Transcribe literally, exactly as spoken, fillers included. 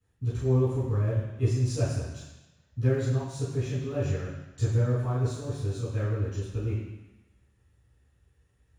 The toil for bread is incessant. There is not sufficient leisure to verify the sources of their religious belief.